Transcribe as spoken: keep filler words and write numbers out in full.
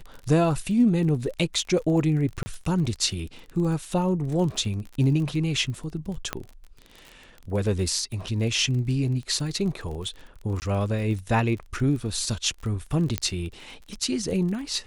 there are few men of extraordinary profundity who are found wanting in an inclination for the bottle. Whether this inclination be an exciting cause, or rather a valid proof of such profundity, it is a nice